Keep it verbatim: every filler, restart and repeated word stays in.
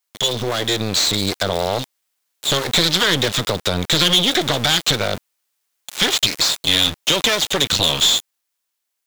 people who I didn't see at all. So, because it's very difficult then. Because, I mean, you could go back to the fifties. Yeah. Joe Cat's pretty close.